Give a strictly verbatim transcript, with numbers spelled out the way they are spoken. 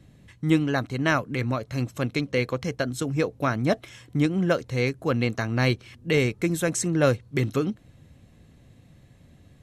Nhưng làm thế nào để mọi thành phần kinh tế có thể tận dụng hiệu quả nhất những lợi thế của nền tảng này để kinh doanh sinh lời, bền vững?